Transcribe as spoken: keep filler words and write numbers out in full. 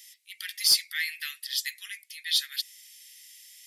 i participar en d'altres de col·lectives a Barcelona.